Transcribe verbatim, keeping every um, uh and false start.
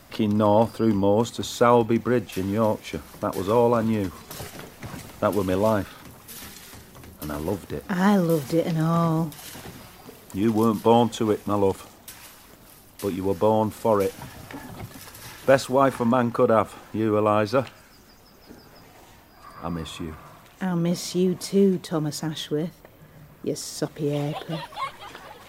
north through Moors to Sowerby Bridge in Yorkshire. That was all I knew. That was my life. And I loved it. I loved it and all. You weren't born to it, my love. But you were born for it. Best wife a man could have, you, Eliza. I miss you. I'll miss you too, Thomas Ashworth. You soppy apron.